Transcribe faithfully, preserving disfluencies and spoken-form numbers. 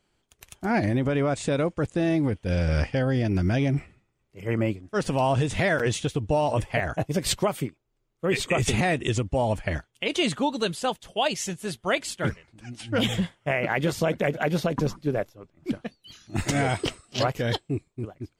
Hi, anybody watch that Oprah thing with the Harry and the Meghan? The Harry Meghan. First of all, his hair is just a ball of hair. He's like scruffy. Very scruffy. His head is a ball of hair. A J's Googled himself twice since this break started. That's right. Hey, I just like I, I just like to do that. So, so. Yeah. Okay. Relax.